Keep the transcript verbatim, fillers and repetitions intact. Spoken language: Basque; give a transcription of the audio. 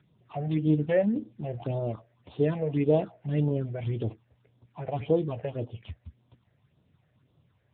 Argi den eta zean hori da nahi nuen berriro. Arrazoi bategatik.